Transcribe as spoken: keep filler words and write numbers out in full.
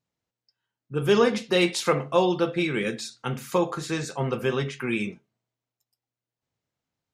The village dates from older periods and focuses on the village green.